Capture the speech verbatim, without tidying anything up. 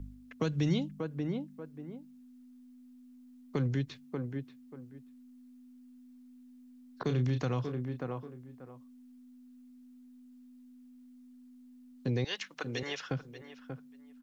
Je dois te baigner, je dois te baigner, je dois te baigner. Quoi le but? Quoi le but? Quoi le but? Quoi le but alors? Quoi le but alors? Quoi le but alors? C'est une dinguerie, tu peux pas te baigner, frère. Baigner, frère. Baigner, frère.